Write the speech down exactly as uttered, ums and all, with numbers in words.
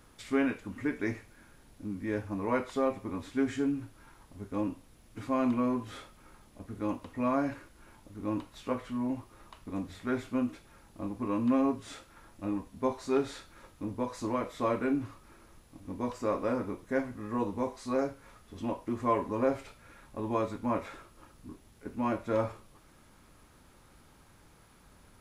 strain it completely. And yeah, on the right side I put on solution, I put on define loads, I put on apply, I put on structural, I put on displacement, I'm going to put on nodes, I'm going to box this, I'm going to box the right side in, I'm going to box that there, I've got to be careful to draw the box there so it's not too far to the left, otherwise it might, it might uh,